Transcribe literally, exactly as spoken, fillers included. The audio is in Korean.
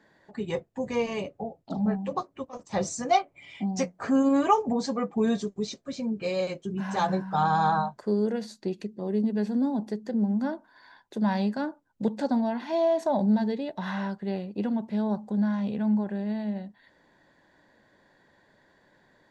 그 예쁘게 어, 정말 어, 뚜박뚜박 잘 쓰네? 어. 이제 그런 모습을 보여주고 싶으신 게 좀 있지 아, 않을까. 그럴 수도 있겠다. 어린이집에서는 어쨌든 뭔가 좀 아이가 못하던 걸 해서 엄마들이, 아, 그래, 이런 거 배워왔구나, 이런 거를